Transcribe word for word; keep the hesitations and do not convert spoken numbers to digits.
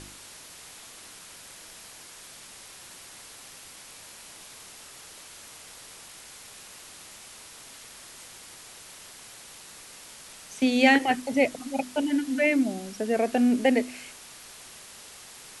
Sí, además, hace hace rato no nos vemos, hace rato no- de-